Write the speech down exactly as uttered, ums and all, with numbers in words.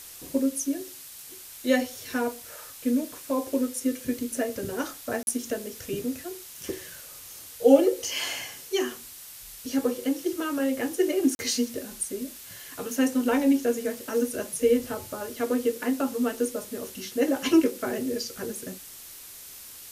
produziert. Ja, ich habe genug vorproduziert für die Zeit danach, weil ich dann nicht reden kann. Und ja, ich habe euch endlich mal meine ganze Lebensgeschichte erzählt. Aber das heißt noch lange nicht, dass ich euch alles erzählt habe, weil ich habe euch jetzt einfach nur mal das, was mir auf die Schnelle eingefallen ist, alles erzählt.